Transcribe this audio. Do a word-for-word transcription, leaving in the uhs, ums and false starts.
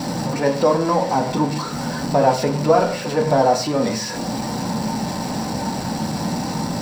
retorno a Truk para efectuar reparaciones.